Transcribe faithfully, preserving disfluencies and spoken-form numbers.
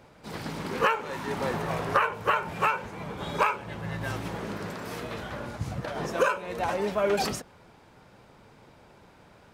Sa mga dahil yung virus